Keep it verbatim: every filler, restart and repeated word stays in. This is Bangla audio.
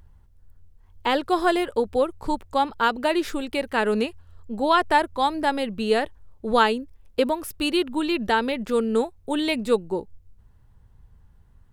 অ্যালকোহলের ওপর খুব কম আবগারি শুল্কের কারণে গোয়া তার কম দামের বিয়ার, ওয়াইন এবং স্পিরিটগুলির দামের জন্যও উল্লেখযোগ্য।